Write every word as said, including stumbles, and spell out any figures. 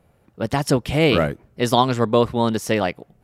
But that's okay. Right. As long as we're both willing to say, like,